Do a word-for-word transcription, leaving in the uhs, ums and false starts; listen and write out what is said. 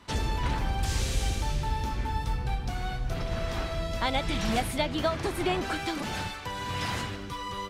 あなたに安らぎが訪れんことを。